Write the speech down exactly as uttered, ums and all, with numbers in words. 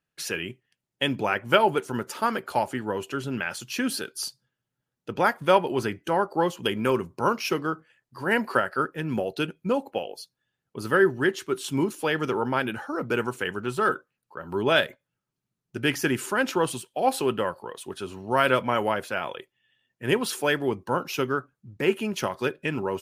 City, and Black Velvet from Atomic Coffee Roasters in Massachusetts. The Black Velvet was a dark roast with a note of burnt sugar, graham cracker, and malted milk balls. It was a very rich but smooth flavor that reminded her a bit of her favorite dessert, creme brulee. The Big City French roast was also a dark roast, which is right up my wife's alley. And it was flavored with burnt sugar, baking chocolate, and roasted